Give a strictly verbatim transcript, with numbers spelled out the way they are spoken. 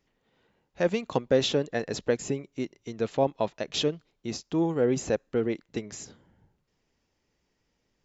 Having compassion and expressing it in the form of action is two very separate things.